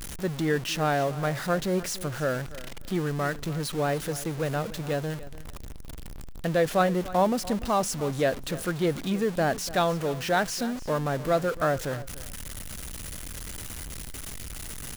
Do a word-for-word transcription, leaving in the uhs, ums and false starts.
"The dear child, my heart aches for her," he remarked to his wife as they went out together. "And I find it almost impossible yet to forgive either that scoundrel Jackson or my brother Arthur."